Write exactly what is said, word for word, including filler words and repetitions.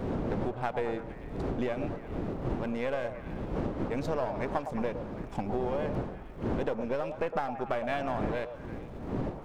เดี๋ยวครูพาไปเลี้ยงวันนี้เลยเลี้ยงฉลองให้ความสำเร็จของกูเว้ยแล้วเดี๋ยวมึงก็ต้องได้ตามกูไปแน่นอนเลย